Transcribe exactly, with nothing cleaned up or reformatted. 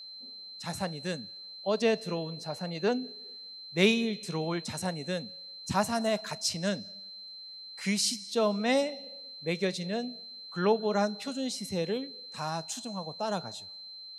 자산이든 어제 들어온 자산이든 내일 들어올 자산이든 자산의 가치는 그 시점에 매겨지는 글로벌한 표준 시세를 다 추정하고 따라가죠.